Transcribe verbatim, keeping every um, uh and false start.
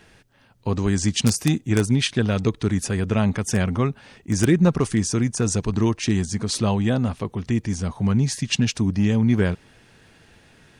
O dvojezičnosti je razmišljala doktorica Jadranka Cergol, izredna profesorica za področje jezikoslovja na Fakulteti za humanistične študije Univerze.